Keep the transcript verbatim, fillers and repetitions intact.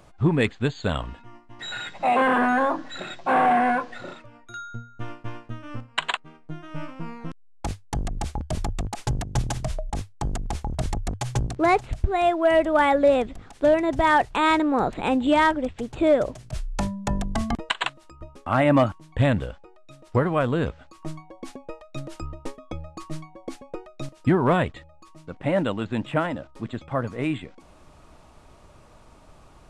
Who makes this sound? Let's play Where Do I Live? Learn about animals and geography too. I am a panda. Where do I live? You're right. The panda lives in China, which is part of Asia.